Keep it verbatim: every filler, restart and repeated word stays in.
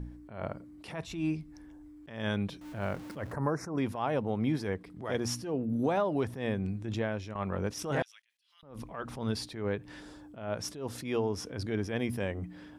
uh, catchy and uh, like commercially viable music right. that is still well within the jazz genre, that still yeah. has like a ton of artfulness to it, uh, still feels as good as anything.